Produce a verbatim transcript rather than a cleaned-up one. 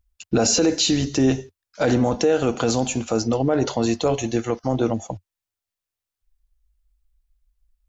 La sélectivité alimentaire représente une phase normale et transitoire du développement de l'enfant.